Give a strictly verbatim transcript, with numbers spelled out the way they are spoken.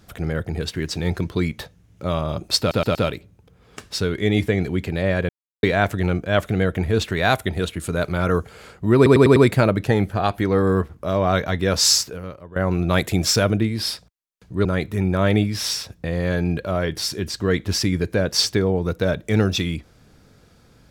African American history. It's an incomplete uh, study. So anything that we can add, and African African American history, African history for that matter, really, really, really kind of became popular. Oh, I, I guess uh, around the nineteen seventies, real nineteen nineties, and uh, it's it's great to see that that's still that that energy